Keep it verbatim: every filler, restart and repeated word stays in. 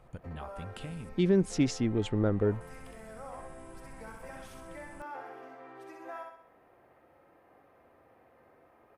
but nothing came. Even Cece was remembered.